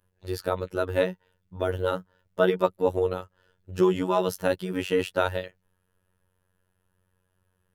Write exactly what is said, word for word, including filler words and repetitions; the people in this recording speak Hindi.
जिसका मतलब है बढ़ना, परिपक्व होना, जो युवावस्था की विशेषता है।